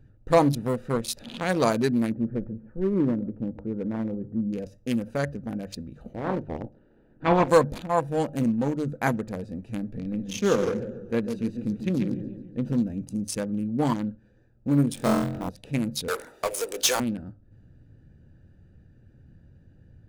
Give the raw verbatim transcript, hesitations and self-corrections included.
Problems were first highlighted in nineteen fifty-three when it became clear that not only was D E S ineffective, might actually be harmful. However, a powerful and emotive advertising campaign ensured that its use continued until nineteen seventy-one, when it was found to cause cancer of the vagina.